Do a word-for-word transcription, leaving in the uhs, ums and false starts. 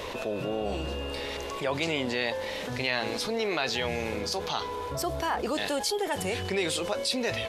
보고 여기는 이제 그냥 손님 맞이용 소파. 소파? 이것도 네. 침대가 돼? 근데 이거 소파 침대 돼요.